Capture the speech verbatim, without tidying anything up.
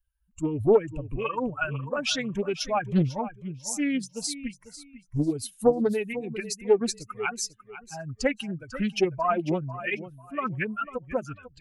To avoid the blow and rushing to the tribunal, seized the Speaker, who was fulminating against the aristocrats, and taking the creature by one leg, flung him at the President.